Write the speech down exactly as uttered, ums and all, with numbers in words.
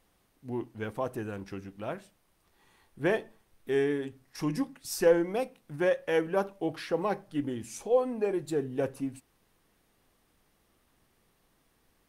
bu vefat eden çocuklar. Ve e, çocuk sevmek ve evlat okşamak gibi son derece latif,